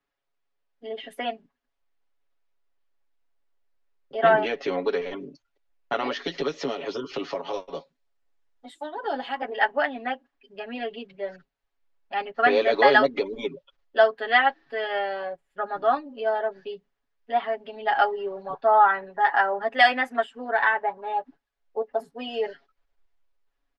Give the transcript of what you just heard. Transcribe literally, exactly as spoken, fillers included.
للحسين. ايه يعني رايك؟ دي هتبقى موجودة يعني. أنا ماشي. مشكلتي بس مع الحزام في الفرهدة. مش فرهدة ولا حاجه، دي الاجواء هناك جميله جدا. يعني كمان هي ده انت الأجواء لو هناك جميلة. لو طلعت آه، في رمضان يا ربي، تلاقي حاجات جميله قوي ومطاعم بقى، وهتلاقي ناس مشهوره قاعده هناك والتصوير.